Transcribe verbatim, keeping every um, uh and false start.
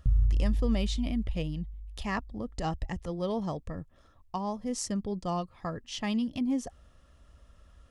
the inflammation and pain, Cap looked up at the little helper, all his simple dog heart shining in his